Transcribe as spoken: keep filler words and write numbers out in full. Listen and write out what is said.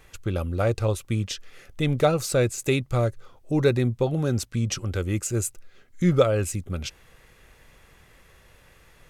Beispiel am Lighthouse Beach, dem Gulfside State Park oder dem Bowmans Beach unterwegs ist, überall sieht man